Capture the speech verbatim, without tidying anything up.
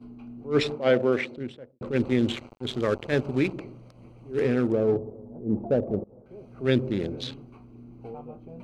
verse by verse through Second Corinthians. This is our tenth week. You're in a row in Second Corinthians.